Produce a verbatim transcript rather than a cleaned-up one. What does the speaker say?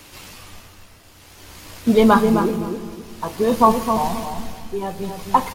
Il est marié, a deux enfants et habite actuellement